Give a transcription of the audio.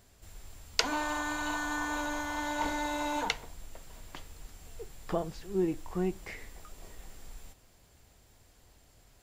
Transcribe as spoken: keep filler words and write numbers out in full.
Pumps really quick.